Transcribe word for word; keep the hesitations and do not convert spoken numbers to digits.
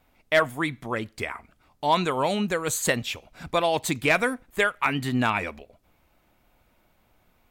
every breakdown. On their own, they're essential, but altogether, they're undeniable.